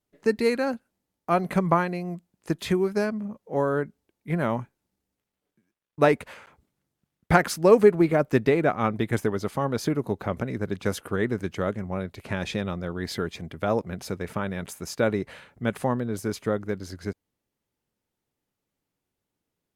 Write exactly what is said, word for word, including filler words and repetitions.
the data on combining the two of them? Or, you know, like Paxlovid, we got the data on because there was a pharmaceutical company that had just created the drug and wanted to cash in on their research and development, so they financed the study. Metformin is this drug that has existed